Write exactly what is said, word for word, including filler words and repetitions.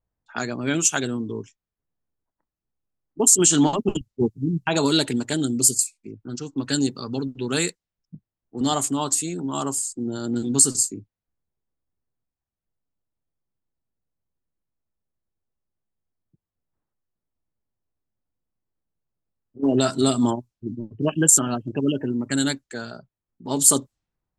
حاجه ما بيعملوش حاجه اليومين دول. بص، مش المهم الفلوس، أهم حاجه بقول لك المكان ننبسط فيه، احنا نشوف مكان يبقى برضه رايق، ونعرف نقعد فيه ونعرف ن- ننبسط فيه. لا لا لا، ما هو تروح لسه، عشان كده بقول لك المكان هناك ابسط